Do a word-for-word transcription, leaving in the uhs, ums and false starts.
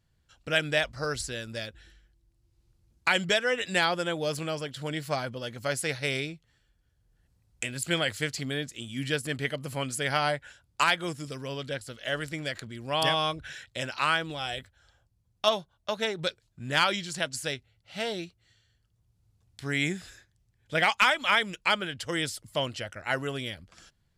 But I'm that person that I'm better at it now than I was when I was like twenty-five. But like if I say, hey, and it's been like fifteen minutes and you just didn't pick up the phone to say hi, I go through the Rolodex of everything that could be wrong. Yep. And I'm like, oh, okay. But now you just have to say, hey, breathe. Like I, I'm, I'm, I'm a notorious phone checker. I really am.